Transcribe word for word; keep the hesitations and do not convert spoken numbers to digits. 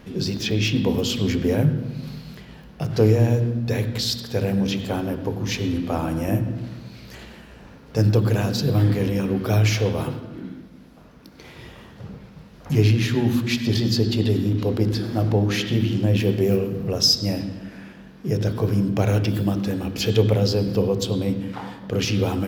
zítřejší bohoslužbě. A to je text, kterému říkáme Pokušení Páně, tentokrát z Evangelia Lukášova. Ježíšův čtyřicetidenní pobyt na poušti víme, že byl vlastně je takovým paradigmatem a předobrazem toho, co my prožíváme